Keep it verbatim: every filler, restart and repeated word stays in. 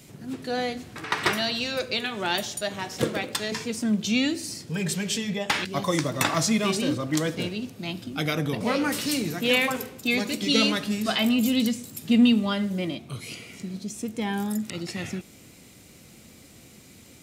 I'm good. I know you're in a rush, but have some breakfast. Here's some juice. Links, make sure you get. Yes. I'll call you back. I'll, I'll see you downstairs. Baby, I'll be right there. Baby, thank you. I gotta go. Okay. Where are my keys? I Here, can't find here's my, the keys. You got my keys? But I need you to just give me one minute. Okay. So you just sit down. I just have some.